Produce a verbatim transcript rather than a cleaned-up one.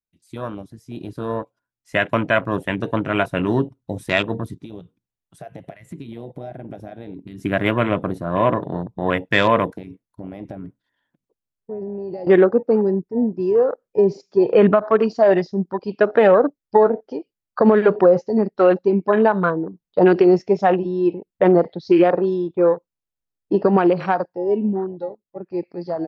adicción. No sé si eso sea contraproducente contra la salud o sea algo positivo. O sea, ¿te parece que yo pueda reemplazar el, el cigarrillo por el vaporizador o, o es peor o qué? Coméntame. Pues mira, yo lo que tengo entendido es que el vaporizador es un poquito peor porque como lo puedes tener todo el tiempo en la mano, ya no tienes que salir, prender tu cigarrillo y como alejarte del mundo, porque pues ya